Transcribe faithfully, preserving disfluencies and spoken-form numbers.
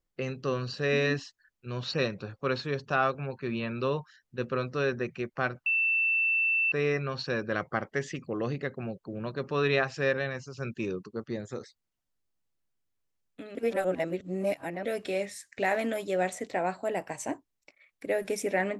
Entonces, no sé, entonces por eso yo estaba como que viendo de pronto desde qué parte, no sé, de la parte psicológica, como que uno que podría hacer en ese sentido. ¿Tú qué piensas? Mm, Creo que me- me- ahora creo que es clave no llevarse trabajo a la casa. Creo que si realmente